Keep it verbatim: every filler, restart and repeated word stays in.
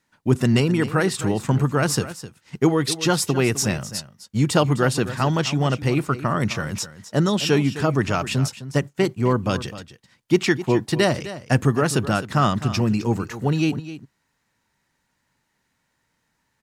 with the Name Your Price tool from Progressive. It works just the way it sounds. You tell Progressive how much you want to pay for car insurance, and they'll show you coverage options that fit your budget. Get your quote today at Progressive dot com to join the over twenty-eight